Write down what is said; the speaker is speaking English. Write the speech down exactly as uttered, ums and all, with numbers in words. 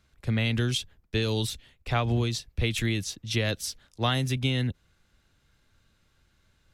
Commanders, Bills, Cowboys, Patriots, Jets, Lions again,